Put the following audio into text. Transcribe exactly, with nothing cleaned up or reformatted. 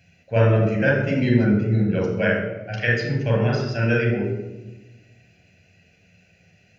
Quan l'entitat tingui i mantingui un lloc web, aquests informes s'han de divulgar.